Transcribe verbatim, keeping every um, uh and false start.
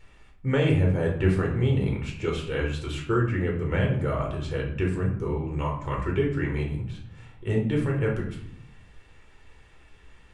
may have had different meanings, just as the scourging of the man-god has had different, though not contradictory, meanings in different epics.